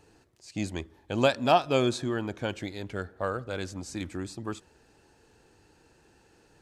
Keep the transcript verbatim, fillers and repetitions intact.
Excuse me. And let not those who are in the country enter her, that is in the city of Jerusalem. Verse